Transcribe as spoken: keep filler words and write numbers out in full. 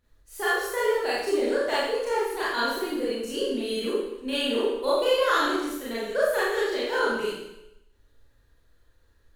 సంస్థలో ఖర్చులను తగ్గించాల్సిన అవసరం గురించి మీరు, నేను ఒకేలా ఆలోచిస్తున్నందుకు సంతోషంగా ఉంది.